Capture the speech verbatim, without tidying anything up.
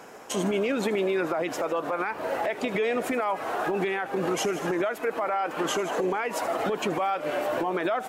Os meninos e meninas da Rede Estadual do Paraná é que ganham no final. Vão ganhar com professores melhores preparados, professores com mais motivados, com a melhor